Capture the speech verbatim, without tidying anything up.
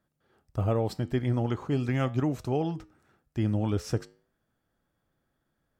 Det här avsnittet innehåller skildringar av grovt våld. Det innehåller sex